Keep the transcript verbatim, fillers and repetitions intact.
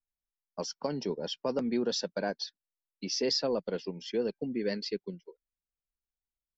Els cònjuges poden viure separats i cessa la presumpció de convivència conjugal.